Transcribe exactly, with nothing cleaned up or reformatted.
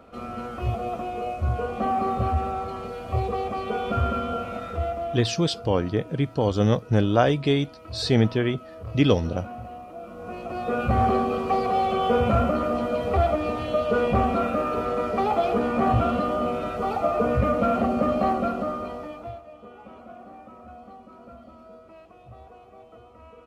Le sue spoglie riposano nell'Highgate Cemetery di Londra.